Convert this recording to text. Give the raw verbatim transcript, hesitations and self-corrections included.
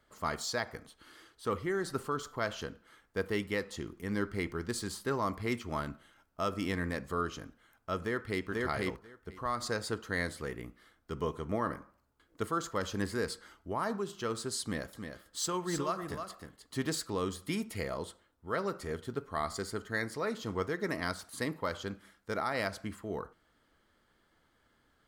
five seconds. So here is the first question that they get to in their paper. This is still on page one of the internet version of their paper their titled, paper, The Process of Translating the Book of Mormon. The first question is this: why was Joseph Smith, Smith so, reluctant so reluctant to disclose details relative to the process of translation? Well, they're going to ask the same question that I asked before.